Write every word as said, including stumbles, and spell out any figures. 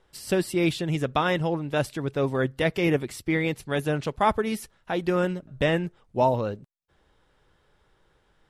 Association. He's a buy and hold investor with over a decade of experience in residential properties. How you doing, Ben Walhood?